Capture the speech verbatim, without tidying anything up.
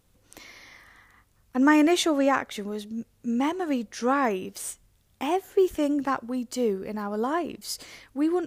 And my initial reaction was, memory drives everything that we do in our lives. We will